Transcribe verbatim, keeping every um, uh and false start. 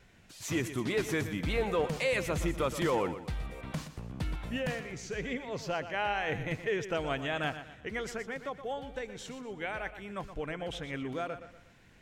Si estuvieses viviendo esa situación. Bien, y seguimos acá esta mañana en el segmento Ponte en su lugar. Aquí nos ponemos en el lugar